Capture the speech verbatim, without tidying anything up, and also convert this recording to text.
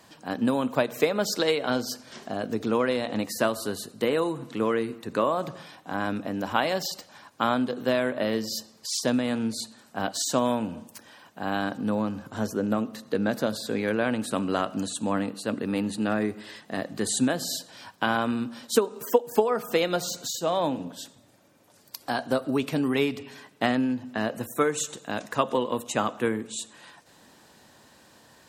uh, known quite famously as uh, the Gloria in Excelsis Deo, glory to God um, in the highest. And there is Simeon's uh, song, uh, known as the Nunc Dimittis. So you're learning some Latin this morning. It simply means now uh, dismiss. Um, so f- four famous songs uh, that we can read in uh, the first uh, couple of chapters.